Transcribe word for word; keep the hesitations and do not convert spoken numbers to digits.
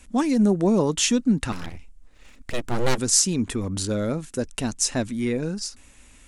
Why in the world shouldn't I? People never seem to observe that cats have ears.